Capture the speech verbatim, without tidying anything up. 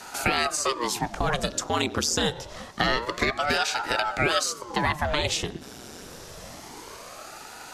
France, it was reported that twenty percent of the population had embraced the Reformation.